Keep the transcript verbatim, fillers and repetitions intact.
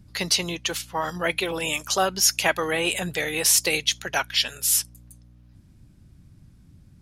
continued to perform regularly in clubs, cabaret and various stage productions.